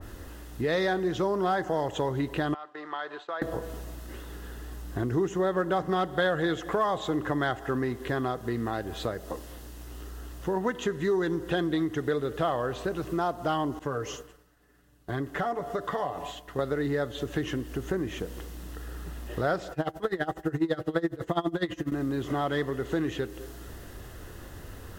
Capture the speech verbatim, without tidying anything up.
Yea, and his own life also, he cannot be my disciple. And whosoever doth not bear his cross and come after me cannot be my disciple. For which of you, intending to build a tower, sitteth not down first, and counteth the cost, whether he have sufficient to finish it? Lest, haply, after he hath laid the foundation and is not able to finish it,